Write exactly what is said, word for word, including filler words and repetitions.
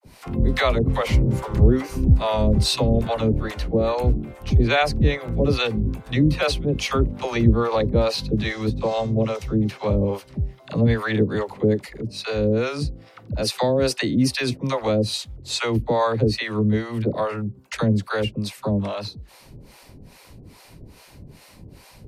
We've got a question from Ruth on Psalm one oh three twelve. She's asking, what does a New Testament church believer like us to do with Psalm one oh three twelve? And let me read it real quick. It says, as far as the east is from the west, so far has he removed our transgressions from us.